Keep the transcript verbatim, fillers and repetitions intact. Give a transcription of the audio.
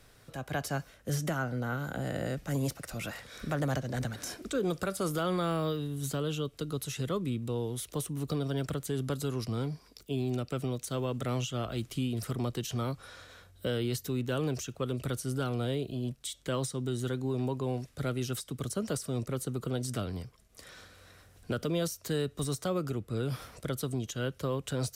Ta praca zdalna, panie inspektorze, Waldemar Adamec. No, praca zdalna zależy od tego, co się robi, bo sposób wykonywania pracy jest bardzo różny i na pewno cała branża I T informatyczna jest tu idealnym przykładem pracy zdalnej i te osoby z reguły mogą prawie że w stu procentach swoją pracę wykonać zdalnie. Natomiast pozostałe grupy pracownicze to często